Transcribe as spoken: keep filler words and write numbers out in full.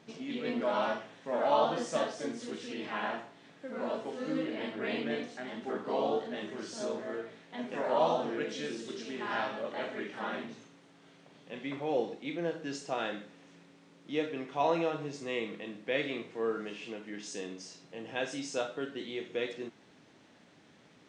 even God, for all the substance which we have, for both food and raiment, and for gold and for silver, and for all the riches which we have of every kind. And behold, even at this time, ye have been calling on his name and begging for remission of your sins. And has he suffered that ye have begged in